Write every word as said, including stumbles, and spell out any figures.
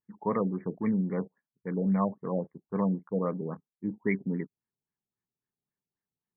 korralduse kuningas selle enne aastavahetust Roomis korraldada, ükskõik millist.